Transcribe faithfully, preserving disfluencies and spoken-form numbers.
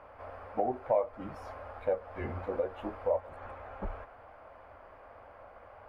Both parties kept their intellectual property.